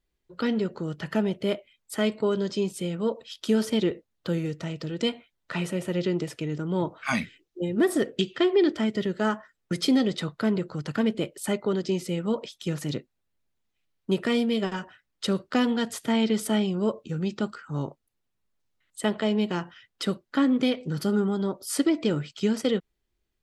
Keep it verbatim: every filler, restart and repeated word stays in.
直感力を高めて最高の人生を引き寄せるというタイトルで開催されるんですけれども、はい、えー、まずいっかいめのタイトルが内なる直感力を高めて最高の人生を引き寄せる。にかいめが直感が伝えるサインを読み解く方。さんかいめが直感で望むものすべてを引き寄せる